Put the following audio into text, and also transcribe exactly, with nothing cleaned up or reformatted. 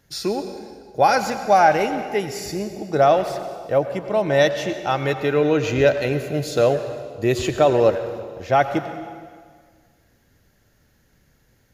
Sul, quase quarenta e cinco graus é o que promete a meteorologia em função deste calor, já que